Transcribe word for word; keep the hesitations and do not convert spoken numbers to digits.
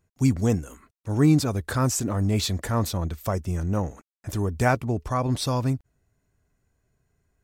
we win them. Marines are the constant our nation counts on to fight the unknown. And through adaptable problem solving,